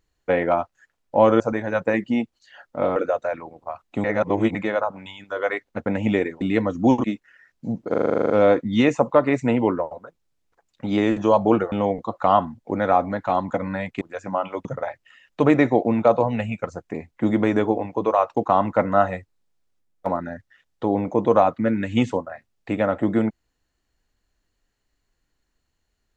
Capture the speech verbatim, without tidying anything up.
रहेगा। और ऐसा देखा जाता है कि अ, बढ़ जाता है लोगों का, क्योंकि अगर दो महीने की अगर आप नींद अगर एक पे नहीं ले रहे हो लिए मजबूर की अ, ये सबका केस नहीं बोल रहा हूँ मैं। ये जो आप बोल रहे हो इन लोगों का काम, उन्हें रात में काम करने की वजह से मान लो कर रहा है, तो भाई देखो उनका तो हम नहीं कर सकते, क्योंकि भाई देखो उनको तो रात को काम करना है, कमाना है, तो उनको तो रात में नहीं सोना है, ठीक है ना, क्योंकि